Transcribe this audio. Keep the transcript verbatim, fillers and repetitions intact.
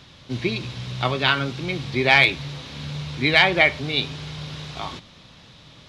Ti, avajananti means deride. Deride at me. Uh,